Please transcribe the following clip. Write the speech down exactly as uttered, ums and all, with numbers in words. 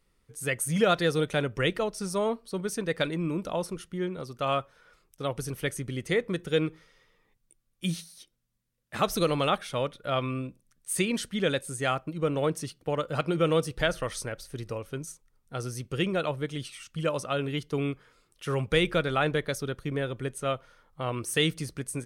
Zach Sieler hatte ja so eine kleine Breakout-Saison, so ein bisschen. Der kann innen und außen spielen. Also da dann auch ein bisschen Flexibilität mit drin. Ich habe sogar noch mal nachgeschaut. Ähm, zehn Spieler letztes Jahr hatten über neunzig, hatten über neunzig Pass-Rush-Snaps für die Dolphins. Also sie bringen halt auch wirklich Spieler aus allen Richtungen. Jerome Baker, der Linebacker, ist so der primäre Blitzer. Ähm, Safeties blitzen